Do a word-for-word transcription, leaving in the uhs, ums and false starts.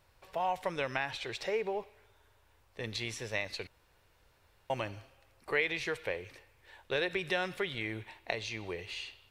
fall from their master's table. Then Jesus answered, Woman, great is your faith. Let it be done for you as you wish.